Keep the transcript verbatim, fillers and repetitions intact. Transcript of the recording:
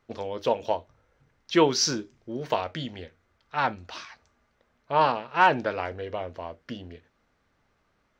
共同的状况，就是无法避免暗盘啊，暗的来没办法避免。